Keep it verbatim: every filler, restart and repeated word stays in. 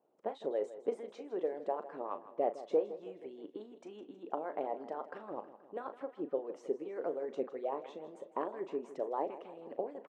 Specialist, visit Juvederm dot com. That's J U V E D E R M dot com. Not for people with severe allergic reactions, allergies to lidocaine, or the